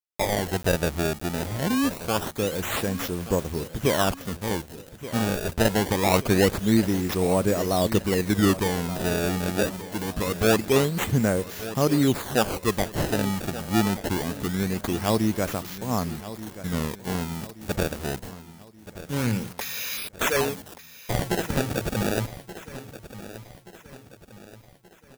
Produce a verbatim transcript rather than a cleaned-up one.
of a brotherhood, you know, how do you foster a sense of brotherhood? People ask me, oh, you know, if brothers allowed to watch movies, or are they allowed to play video games, or, you know, what, you know, play board games, you know, how do you foster that sense of unity and community? How do you guys have fun, you know, in the brotherhood? Hmm. So,